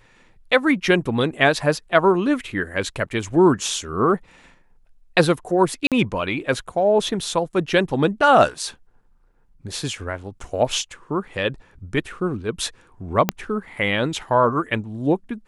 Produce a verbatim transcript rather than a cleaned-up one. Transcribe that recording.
Every gentleman as has ever lived here has kept his word, sir, as of course anybody as calls himself a gentleman does." Missus Rattle tossed her head, bit her lips, rubbed her hands harder, and looked at